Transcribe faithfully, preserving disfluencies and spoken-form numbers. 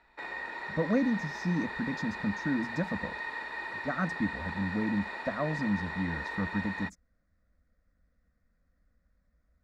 But waiting to see if predictions come true is difficult. God's people have been waiting thousands of years for a predicted